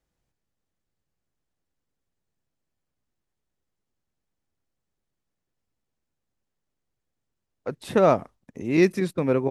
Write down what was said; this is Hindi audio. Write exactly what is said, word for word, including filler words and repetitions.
अच्छा, ये चीज तो मेरे को